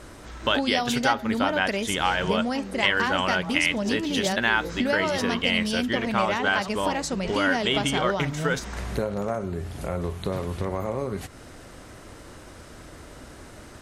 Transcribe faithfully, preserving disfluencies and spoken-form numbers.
But yeah, just for top twenty-five matches, see Iowa, Arizona, Kansas. It's just an absolutely crazy city game. So if you're into college basketball, where maybe your interest.